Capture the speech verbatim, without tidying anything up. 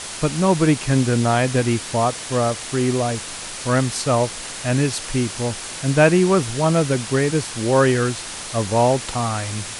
But nobody can deny that he fought for a free life for himself and his people, and that he was one of the greatest warriors of all time.